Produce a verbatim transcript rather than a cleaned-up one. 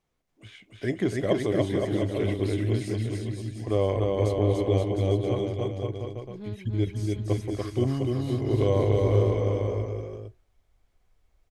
Ich denke, es gab da so oder was man so da genannt hat, wie viele davon Stunden oder